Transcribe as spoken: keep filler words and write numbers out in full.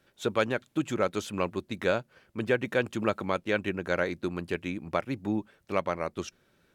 sebanyak tujuh ratus sembilan puluh tiga, menjadikan jumlah kematian di negara itu menjadi empat ribu delapan ratus.